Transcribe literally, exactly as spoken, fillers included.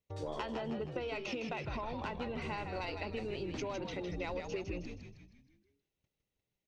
Wow. And then the day I came back home, I didn't have like I didn't enjoy the Chinese New Year. I was sleeping.